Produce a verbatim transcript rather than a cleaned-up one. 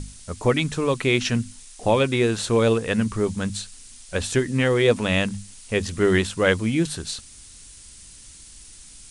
According to location, quality of the soil, and improvements, a certain area of land has various rival uses.